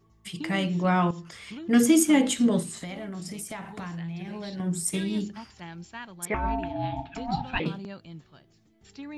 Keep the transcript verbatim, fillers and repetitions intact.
ficar igual. Não sei se é a atmosfera, não sei se é a panela, não sei. Se é...